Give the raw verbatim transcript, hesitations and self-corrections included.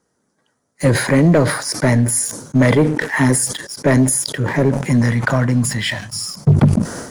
A friend of Spence, Merrick asked Spence to help in the recording sessions.